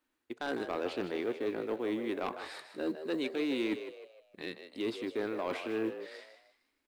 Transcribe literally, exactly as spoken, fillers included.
没办法的是每个学生都会遇到。那那你可以，呃，也许跟老师